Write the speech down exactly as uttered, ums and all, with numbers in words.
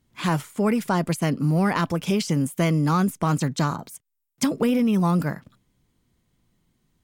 have forty-five percent more applications than non-sponsored jobs. Don't wait any longer.